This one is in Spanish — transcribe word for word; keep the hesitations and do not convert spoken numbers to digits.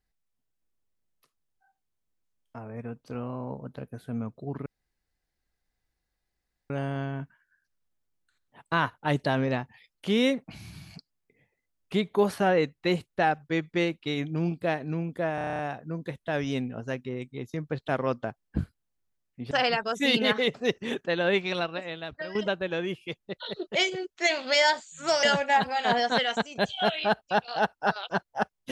A ver, otro, otra que se me ocurre. Ah, ahí está, mira. ¿Qué, qué cosa detesta Pepe que nunca, nunca, nunca está bien? O sea, que, que siempre está rota. Y yo- Cosa de la Sí, cocina. sí, te lo dije en la, re- en la pregunta, te lo dije. Este pedazo me da unas ganas de hacer así. ¡Ay, Dios!